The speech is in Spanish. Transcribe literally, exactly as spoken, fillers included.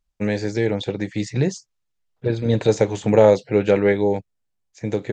meses debieron ser difíciles, pues mientras te acostumbrabas, pero ya luego siento que